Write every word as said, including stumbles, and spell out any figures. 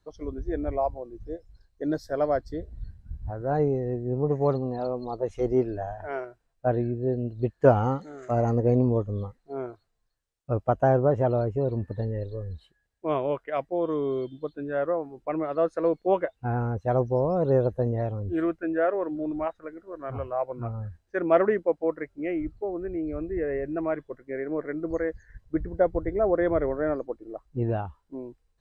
Special வந்துச்சு, என்ன லாபம் வந்துச்சு, என்ன செலவாச்சு? அதான் இது மட்டும் போடுங்க, மொத்தம் சரியில்லை. வேறு இது விற்றோம், வேறு அந்த கண்ணி போட்டிருந்தோம். ஒரு பத்தாயிரம் ரூபாய் செலவாச்சு, ஒரு முப்பத்தஞ்சாயிரம் ரூபா வந்துச்சு. ஆ ஓகே. அப்போ ஒரு முப்பத்தஞ்சாயிரம் ரூபா பணம், அதாவது செலவு போக செலவு போக ஒரு இருபத்தஞ்சாயிரம் இருபத்தஞ்சாயிரம் ஒரு மூணு மாதத்துலக்கிட்ட ஒரு நல்ல லாபம் தான். சரி, மறுபடியும் இப்போ போட்டிருக்கீங்க. இப்போ வந்து நீங்கள் வந்து எந்த மாதிரி போட்டிருக்கீங்க? ரெண்டு முறை விட்டு விட்டா போட்டிங்களா, ஒரே மாதிரி ஒரே நாளில் போட்டிங்களா? இதா ம்